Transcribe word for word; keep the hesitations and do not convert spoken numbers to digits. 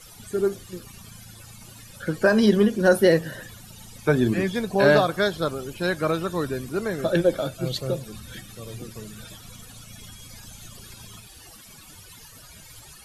Şöyle kırk tane yirmilik mi nasıl yani? Benzin koydu evet. Arkadaşlar. Şeye garaja koydu değil mi Emir? Aynen kalktım evet, çıktım. Garaja koydu.